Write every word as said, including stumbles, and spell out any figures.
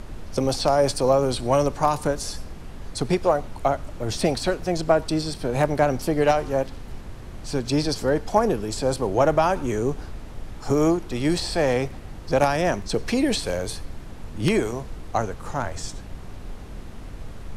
the Messiah is to others, one of the prophets. So people are, are, are seeing certain things about Jesus, but they haven't got him figured out yet. So Jesus very pointedly says, but what about you? Who do you say that I am? So Peter says, you are the Christ.